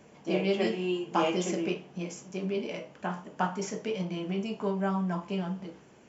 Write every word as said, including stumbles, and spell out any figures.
they really participate yes they really participate and they really go round knocking on the